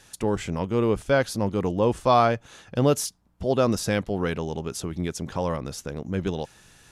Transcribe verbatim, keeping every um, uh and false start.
distortion. I'll go to effects and I'll go to lo-fi, and let's pull down the sample rate a little bit so we can get some color on this thing. Maybe a little.